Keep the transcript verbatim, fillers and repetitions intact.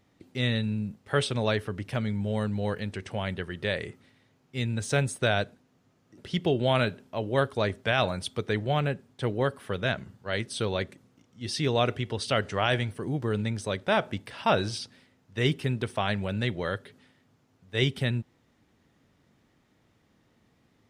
in personal life are becoming more and more intertwined every day, in the sense that people wanted a work-life balance, but they want it to work for them, right? So like you see a lot of people start driving for Uber and things like that because they can define when they work. They can